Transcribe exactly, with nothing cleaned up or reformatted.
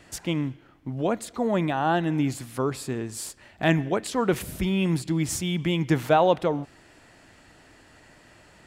asking, what's going on in these verses, and what sort of themes do we see being developed around